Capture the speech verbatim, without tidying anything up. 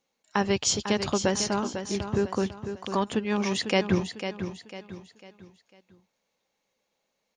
Avec ses quatre bassins, il peut contenir jusqu'à d'eau.